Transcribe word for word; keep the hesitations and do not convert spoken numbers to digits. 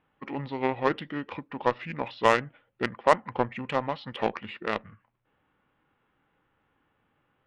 Wird unsere heutige Kryptographie noch sein, wenn Quantencomputer massentauglich werden?